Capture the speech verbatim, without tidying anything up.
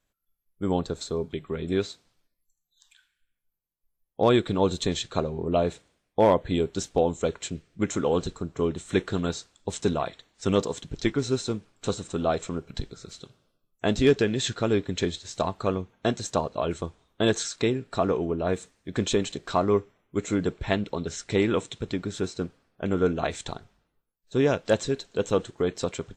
we won't have so big radius. Or you can also change the color over live, or up here the spawn fraction, which will also control the flickerness of the light. So not of the particle system, just of the light from the particle system. And here at the initial color you can change the start color and the start alpha. And at scale color over live you can change the color, which will depend on the scale of the particle system and on the lifetime. So yeah, that's it. That's how to create such a